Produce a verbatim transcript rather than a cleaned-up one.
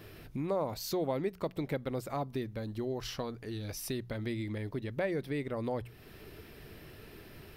Na, szóval mit kaptunk ebben az update-ben? Gyorsan, szépen végigmegyünk. Ugye bejött végre a nagy